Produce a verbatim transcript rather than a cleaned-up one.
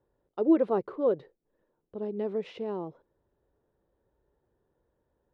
I would if I could, but I never shall.